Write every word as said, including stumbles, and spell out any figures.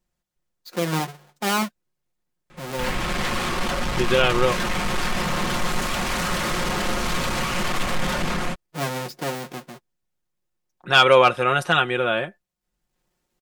Esquema A. Literal, bro. Vale, está bien. Nah, bro, Barcelona está en la mierda, eh.